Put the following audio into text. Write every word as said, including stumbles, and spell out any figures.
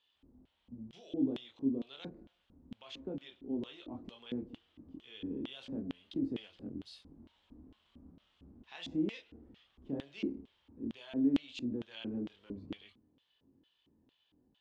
bu olayı kullanarak başka bir olayı aklamaya e, yeltenmeyin. Kimse yeltenmez. Her şeyi kendi değerleri içinde değerlendirmemiz gerekiyor.